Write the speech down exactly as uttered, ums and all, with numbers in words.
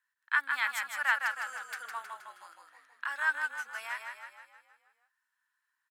आंनि आथिंफोरा थोर थोर मावनो हमो आरो आंनि खुगाया